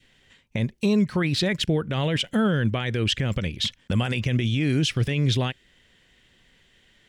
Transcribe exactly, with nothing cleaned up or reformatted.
and increase export dollars earned by those companies. The money can be used for things like